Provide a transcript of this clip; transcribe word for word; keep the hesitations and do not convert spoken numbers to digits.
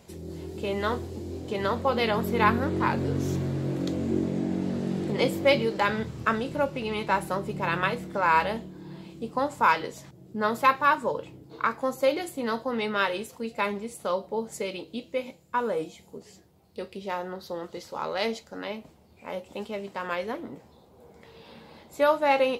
que não, que não poderão ser arrancadas. Nesse período, a micropigmentação ficará mais clara e com falhas. Não se apavore. Aconselha-se não comer marisco e carne de sol por serem hiperalérgicos. Eu que já não sou uma pessoa alérgica, né? Aí é que tem que evitar mais ainda. Se houverem